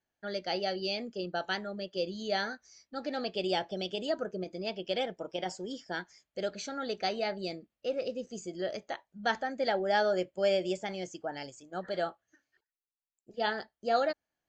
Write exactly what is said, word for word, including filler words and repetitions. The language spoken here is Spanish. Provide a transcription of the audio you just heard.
no le caía bien, que mi papá no me quería, no que no me quería, que me quería porque me tenía que querer, porque era su hija, pero que yo no le caía bien. Es, es difícil, lo- está bastante elaborado después de diez años de psicoanálisis, ¿no? Pero, ya, y ahora